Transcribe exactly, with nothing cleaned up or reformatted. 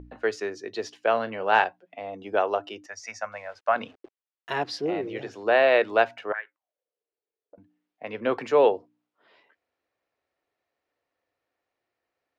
versus it just fell in your lap and you got lucky to see something that was funny. And Absolutely, you're yeah. just led left to right and you have no control.